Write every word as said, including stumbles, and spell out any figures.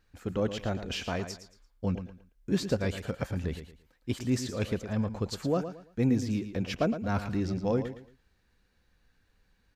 für Deutschland, Schweiz und Österreich veröffentlicht. Ich lese sie euch jetzt einmal kurz vor, wenn ihr sie entspannt nachlesen wollt.